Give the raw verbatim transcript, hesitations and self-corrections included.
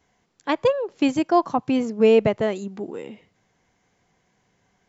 I think physical copy is way better than E-book eh